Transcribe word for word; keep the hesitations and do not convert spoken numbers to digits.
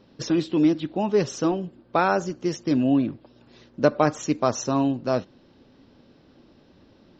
são instrumentos de conversão, paz e testemunho da participação da